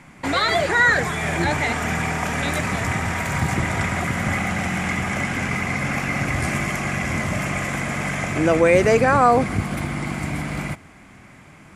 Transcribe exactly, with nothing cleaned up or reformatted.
My purse! Okay. And away they go.